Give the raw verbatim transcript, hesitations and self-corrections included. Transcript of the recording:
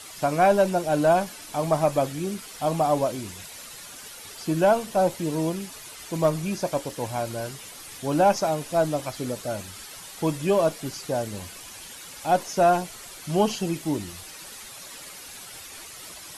Sa ngalan ng Allah, ang mahabagin, ang maawain. Silang kafirun, tumanggi sa katotohanan, wala sa angkan ng kasulatan, Hudyo at Kristiyano, at sa mushrikun,